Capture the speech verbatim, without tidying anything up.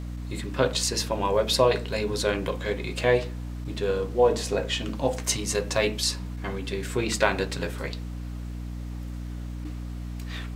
You can purchase this from our website, labelzone dot co dot U K. We do a wide selection of the T Z tapes and we do free standard delivery.